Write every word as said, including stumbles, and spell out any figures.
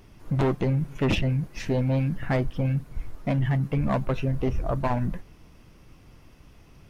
Boating, fishing, swimming, hiking, and hunting opportunities abound.